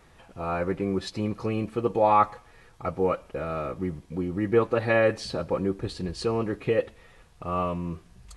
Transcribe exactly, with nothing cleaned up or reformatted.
Uh, everything was steam cleaned for the block. I bought, uh, we, we rebuilt the heads. I bought new piston and cylinder kit. Um,